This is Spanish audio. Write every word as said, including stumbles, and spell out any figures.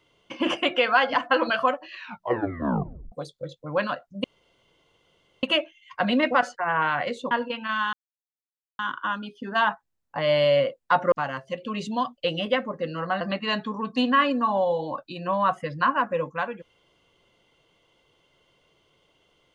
que que vaya, a lo mejor pues pues pues bueno, di que a mí me pasa eso, alguien a a a mi ciudad, eh, a pro para hacer turismo en ella, porque normal estás metida en tu rutina y no y no haces nada, pero claro, yo